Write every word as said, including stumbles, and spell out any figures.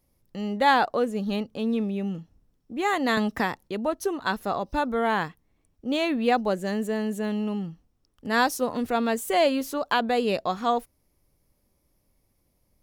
nda a odzi hɛn enyim yi mu. Bia na anka yebotum afa ɔpabere a na ewia bɔ dzendzeendzen no mu. Naaso mframasɛe yi so abɛyɛ ɔhaw